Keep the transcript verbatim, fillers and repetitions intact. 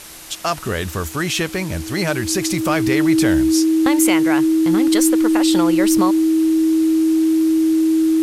Upgrade for free shipping and three sixty-five day returns. I'm Sandra, and I'm just the professional your small